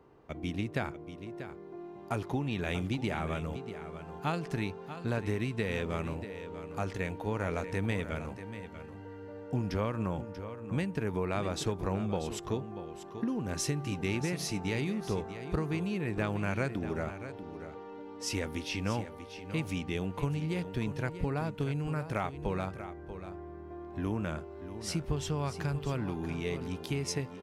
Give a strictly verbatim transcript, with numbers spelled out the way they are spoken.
abilità, abilità. Alcuni la invidiavano, altri la deridevano, altri ancora la temevano. Un giorno, mentre volava sopra un bosco, Luna sentì dei versi di aiuto provenire da una radura. Si avvicinò e vide un coniglietto intrappolato in una trappola. Luna si posò accanto a lui e gli chiese